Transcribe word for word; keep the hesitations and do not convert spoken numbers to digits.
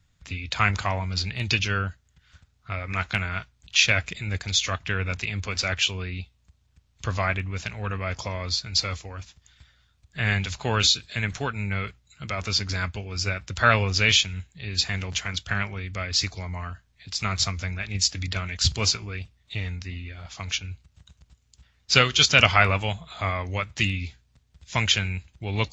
the time column as an integer. Uh, I'm not going to check in the constructor that the input's actually provided with an order by clause and so forth. And of course, an important note about this example is that the parallelization is handled transparently by S Q L M R. It's not something that needs to be done explicitly in the uh, function. So just at a high level, uh, what the function will look